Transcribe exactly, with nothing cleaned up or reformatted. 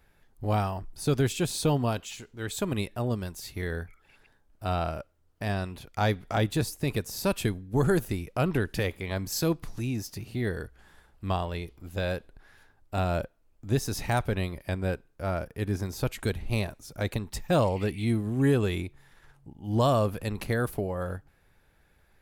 Wow. So there's just so much, there's so many elements here. Uh, and I, I just think it's such a worthy undertaking. I'm so pleased to hear, Molly, that, uh, this is happening and that, uh, it is in such good hands. I can tell that you really love and care for